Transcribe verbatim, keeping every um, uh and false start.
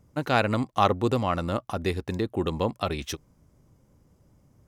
മരണകാരണം അർബുദമാണെന്ന് അദ്ദേഹത്തിന്റെ കുടുംബം അറിയിച്ചു.